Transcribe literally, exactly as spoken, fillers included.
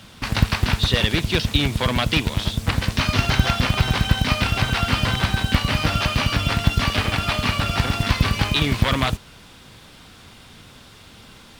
Servicios informativos. Informa